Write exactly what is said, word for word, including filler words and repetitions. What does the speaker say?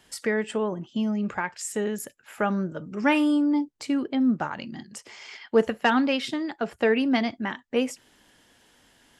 spiritual and healing practices from the brain to embodiment. With a foundation of thirty minute mat-based